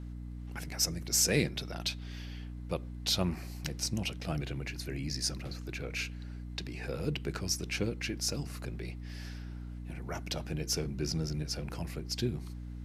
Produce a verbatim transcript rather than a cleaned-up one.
I think has something to say into that. But um, it's not a climate in which it's very easy sometimes for the Church to be heard, because the Church itself can be, you know, wrapped up in its own business and its own conflicts too.